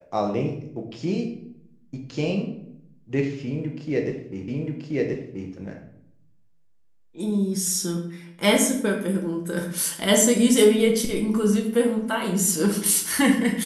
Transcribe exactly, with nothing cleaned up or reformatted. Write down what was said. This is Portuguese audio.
além o que e quem define o que é defeito, define o que é defeito, né? Isso. Essa foi a pergunta. Essa, isso, eu ia te, inclusive, perguntar isso.